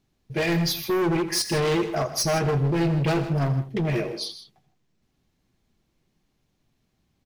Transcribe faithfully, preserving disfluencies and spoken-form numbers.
band's four-week stay outside of Llandudno, Wales.